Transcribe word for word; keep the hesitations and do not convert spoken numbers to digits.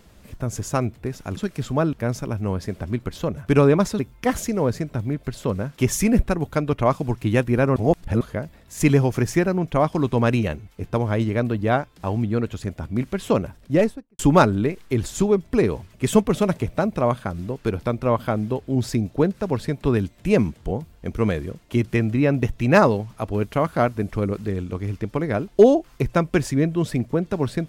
que están cesantes, al eso hay que sumar alcanza las novecientas mil personas. Pero además hay casi novecientas mil personas que sin estar buscando trabajo porque ya tiraron hoja, si les ofrecieran un trabajo lo tomarían. Estamos ahí llegando ya a un millón ochocientas mil personas. Y a eso hay que sumarle el subempleo, que son personas que están trabajando, pero están trabajando un cincuenta por ciento del tiempo en promedio, que tendrían destinado a poder trabajar dentro de lo, de lo que es el tiempo legal, o están percibiendo un cincuenta por ciento